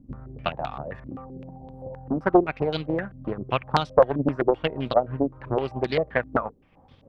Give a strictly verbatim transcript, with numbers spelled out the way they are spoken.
bei der AfD. Außerdem erklären wir hier im Podcast, warum diese Woche in Brandenburg tausende Lehrkräfte auf